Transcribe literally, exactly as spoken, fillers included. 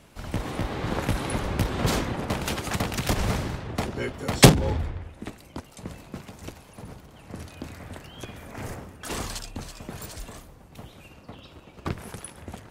Take that smoke.